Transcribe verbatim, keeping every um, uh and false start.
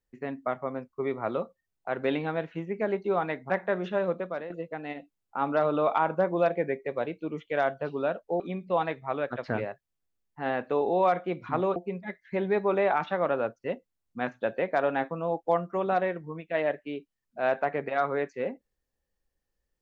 Recent performance খুবই ভালো। আর বেলিংহামের ফিজিক্যালিটিও অনেক ভালো। একটা বিষয় হতে পারে যেখানে আমরা হলো আর্ধা গুলারকে দেখতে পারি, তুরস্কের আর্ধা গুলার, ও ইম তো অনেক ভালো একটা আচ্ছা। প্লেয়ার। হ্যাঁ, তো ও আর কি ভালো ইম্প্যাক্ট ফেলবে বলে আশা করা যাচ্ছে ম্যাচটাতে, কারণ এখনো কন্ট্রোলারের ভূমিকায় আর কি আহ, তাকে দেওয়া হয়েছে।